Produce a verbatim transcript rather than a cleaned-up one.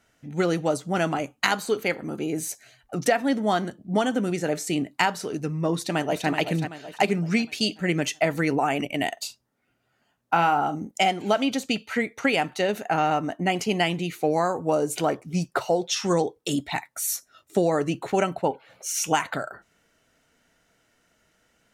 really was one of my absolute favorite movies. Definitely the one, one of the movies that I've seen absolutely the most in my lifetime. I can, I can repeat pretty much every line in it. Um, and let me just be pre- preemptive. Um, nineteen ninety-four was like the cultural apex for the quote unquote slacker.